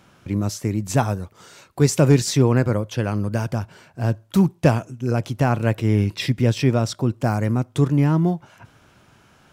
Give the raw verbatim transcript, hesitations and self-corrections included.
rimasterizzato. Questa versione però ce l'hanno data uh, tutta la chitarra che ci piaceva ascoltare, ma torniamo